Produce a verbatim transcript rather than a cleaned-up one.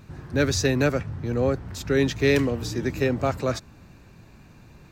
never say never, you know. Strange came, obviously they came back last